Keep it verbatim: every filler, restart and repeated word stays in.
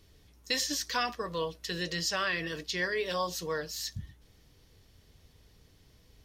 This is comparable to the design of Jeri Ellsworth's